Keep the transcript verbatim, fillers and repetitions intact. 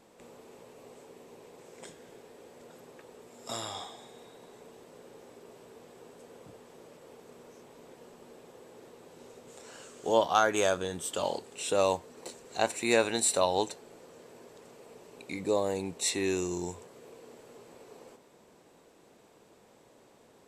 Well, I already have it installed. So, after you have it installed, you're going to